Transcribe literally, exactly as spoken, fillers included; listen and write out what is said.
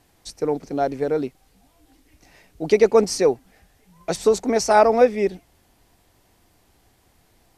Vocês terão a oportunidade de ver ali. O que que aconteceu? As pessoas começaram a vir.